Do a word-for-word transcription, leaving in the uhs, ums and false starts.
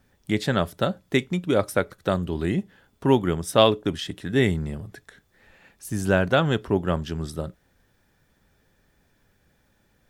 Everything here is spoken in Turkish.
Geçen hafta teknik bir aksaklıktan dolayı programı sağlıklı bir şekilde yayınlayamadık. Sizlerden ve programcımızdan